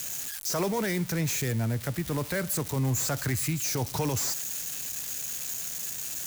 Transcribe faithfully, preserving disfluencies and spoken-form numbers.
Salomone entra in scena nel capitolo terzo con un sacrificio colossale.